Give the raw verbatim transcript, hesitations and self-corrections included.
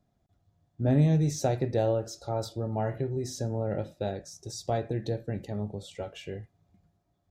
Many of these psychedelics cause remarkably similar effects, despite their different chemical structure.